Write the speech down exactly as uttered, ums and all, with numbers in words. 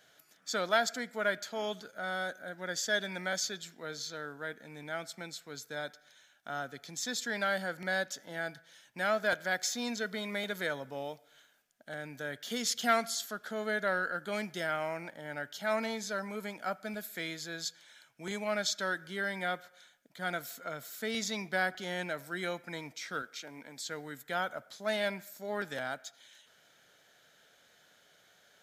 So last week what I told, uh, what I said in the message was, or right in the announcements, was that uh, the consistory and I have met, and now that vaccines are being made available, and the case counts for COVID are, are going down, and our counties are moving up in the phases, we want to start gearing up, kind of uh, phasing back in of reopening church. And, and so we've got a plan for that.